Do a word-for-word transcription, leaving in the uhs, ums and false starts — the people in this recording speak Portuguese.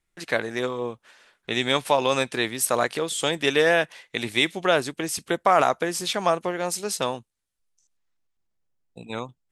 Cara, ele, eu- ele mesmo falou na entrevista lá que é o sonho dele é ele veio pro Brasil para ele se preparar para ele ser chamado para jogar na seleção, entendeu?